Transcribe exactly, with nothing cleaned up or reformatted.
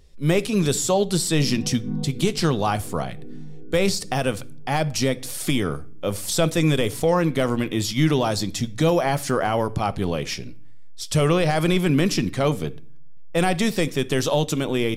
making the sole decision to, to get your life right based out of abject fear of something that a foreign government is utilizing to go after our population. It's totally, haven't even mentioned COVID. And I do think that there's ultimately a